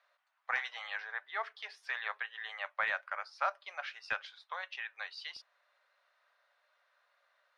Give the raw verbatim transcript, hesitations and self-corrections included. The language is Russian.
Проведение жеребьевки с целью определения порядка рассадки на шестьдесят шестой очередной сессии